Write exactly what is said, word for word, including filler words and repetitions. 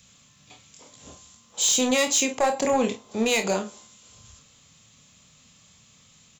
щенячий патруль мега